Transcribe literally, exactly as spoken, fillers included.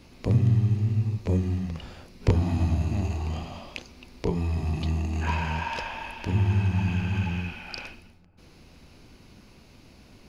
Boom, boom, boom, boom, boom.